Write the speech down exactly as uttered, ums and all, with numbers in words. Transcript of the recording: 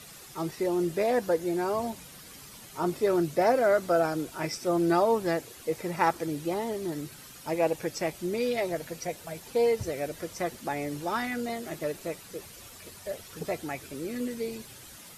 I'm feeling bad, but you know, I'm feeling better, but I'm, I still know that it could happen again, and I got to protect me, I got to protect my kids, I got to protect my environment, I got to protect, protect my community,